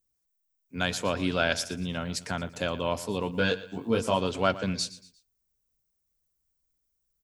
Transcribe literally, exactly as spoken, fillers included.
nice while he lasted. You know, he's kind of tailed off a little bit with all those weapons.